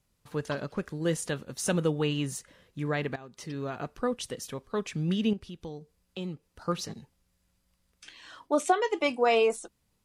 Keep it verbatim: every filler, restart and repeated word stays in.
with a, a quick list of, of some of the ways you write about to uh, approach this, to approach meeting people in person. Well, some of the big ways